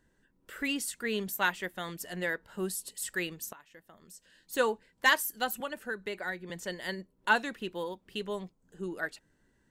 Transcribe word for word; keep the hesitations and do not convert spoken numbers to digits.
pre-Scream slasher films and there are post-Scream slasher films. So that's that's one of her big arguments, and and other people people who are